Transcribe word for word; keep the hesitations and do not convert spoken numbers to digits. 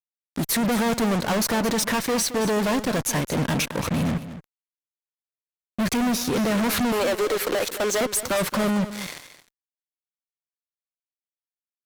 Die Zubereitung und Ausgabe des Kaffees würde weitere Zeit in Anspruch nehmen. Nachdem ich in der Hoffnung, er würde vielleicht von selbst draufkommen,